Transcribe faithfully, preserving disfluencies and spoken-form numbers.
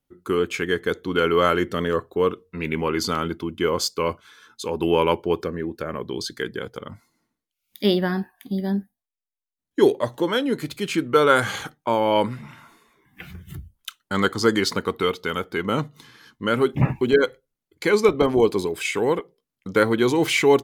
költségeket tud előállítani, akkor minimalizálni tudja azt a, az adóalapot, ami után adózik egyáltalán. Így van, így van. Jó, akkor menjünk egy kicsit bele a, ennek az egésznek a történetébe, mert hogy ugye kezdetben volt az offshore, de hogy az offshore